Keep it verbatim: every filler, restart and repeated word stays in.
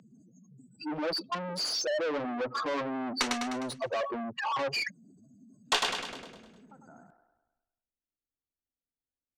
It was unsettling recurring dreams about being touched